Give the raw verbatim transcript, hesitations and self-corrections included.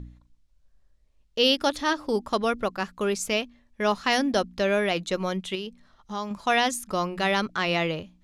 এই কথা সুখবৰ প্ৰকাশ কৰিছে ৰসায়ন দপ্তৰৰ ৰাজ্যমন্ত্ৰী হংসৰাজ গংগাৰাম আয়াৰে।